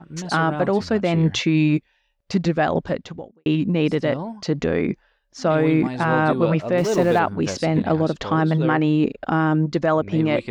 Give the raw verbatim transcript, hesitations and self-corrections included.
uh, but also then here. to to develop it to what we needed Still? it to do. So yeah, we well uh, when we first set it up, we spent a lot of time and money um, developing it.